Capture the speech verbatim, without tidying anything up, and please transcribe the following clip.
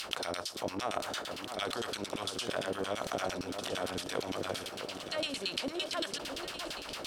uh, from that. I grew up in the Gloucestershire area, and yeah, I lived it all my life. Daisy, can you tell us?